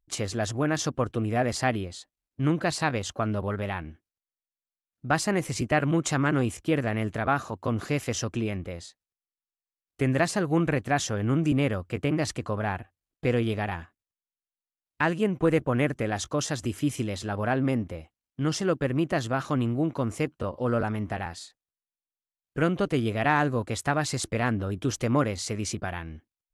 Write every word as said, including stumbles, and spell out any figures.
Ches las buenas oportunidades, Aries, nunca sabes cuándo volverán. Vas a necesitar mucha mano izquierda en el trabajo con jefes o clientes. Tendrás algún retraso en un dinero que tengas que cobrar, pero llegará. Alguien puede ponerte las cosas difíciles laboralmente, no se lo permitas bajo ningún concepto o lo lamentarás. Pronto te llegará algo que estabas esperando y tus temores se disiparán.